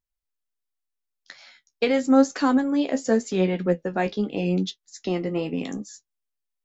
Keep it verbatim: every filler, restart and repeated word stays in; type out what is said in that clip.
It is most commonly associated with the Viking Age Scandinavians.